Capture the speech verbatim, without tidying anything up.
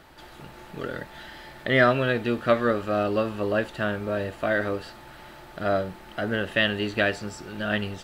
whatever. Anyhow, I'm gonna do a cover of uh, "Love of a Lifetime" by Firehouse. Uh, I've been a fan of these guys since the nineties.